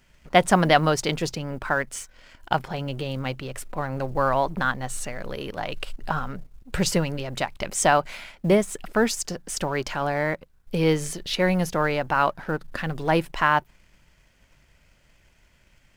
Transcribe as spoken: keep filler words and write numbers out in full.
That's some of the most interesting parts of playing a game might be exploring the world, not necessarily like um, pursuing the objective. So this first storyteller is sharing a story about her kind of life path.